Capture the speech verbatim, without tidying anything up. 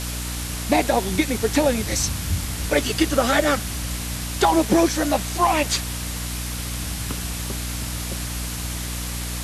Mad Dog will get me for telling you this, but if you get to the hideout, don't approach from the front!